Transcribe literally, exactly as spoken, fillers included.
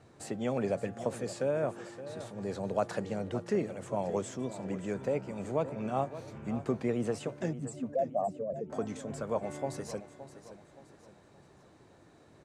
Les enseignants, on les appelle professeurs, ce sont des endroits très bien dotés, à la fois en ressources, en bibliothèques, et on voit qu'on a une paupérisation indiscutable par rapport à cette production de savoir en France. Et ça...